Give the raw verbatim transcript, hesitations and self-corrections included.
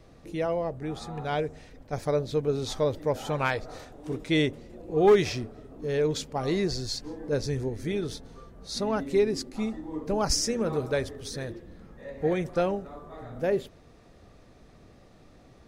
que ao abrir o seminário que está falando sobre as escolas profissionais, porque hoje eh, os países desenvolvidos são aqueles que estão acima dos dez por cento, ou então dez por cento.